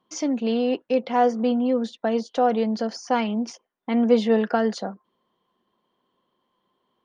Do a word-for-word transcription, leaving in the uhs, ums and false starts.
Recently, it has been used by historians of science and visual culture.